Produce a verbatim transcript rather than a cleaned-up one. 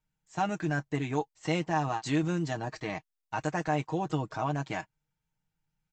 寒くなってるよ。セーターは十分じゃなくて、暖かいコートを買わなきゃ。